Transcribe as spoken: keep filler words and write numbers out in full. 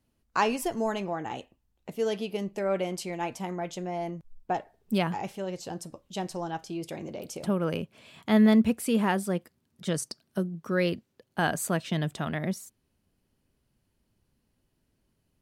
I use it morning or night. I feel like you can throw it into your nighttime regimen, but yeah, I feel like it's gentle, gentle enough to use during the day too. Totally. And then Pixi has like just a great uh, selection of toners.